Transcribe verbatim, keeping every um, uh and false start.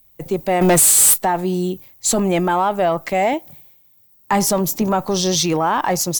Tie pé em es stavy som nemala veľké, aj som s tým akože žila, aj som